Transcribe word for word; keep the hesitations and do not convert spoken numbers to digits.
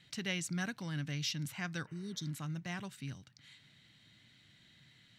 Today's medical innovations have their origins on the battlefield.